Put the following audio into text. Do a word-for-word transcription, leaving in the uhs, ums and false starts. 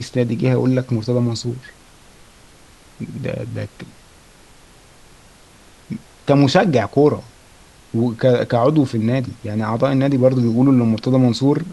نادي جه هيقول لك مرتضى منصور. ده ده ك- كمشجع كوره وكعضو في النادي، يعني اعضاء النادي برضو بيقولوا ان مرتضى منصور